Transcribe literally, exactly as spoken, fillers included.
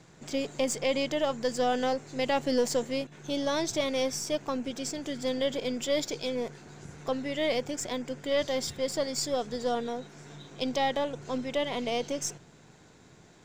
As editor of the journal Metaphilosophy, he launched an essay competition to generate interest in computer ethics and to create a special issue of the journal entitled Computer and Ethics.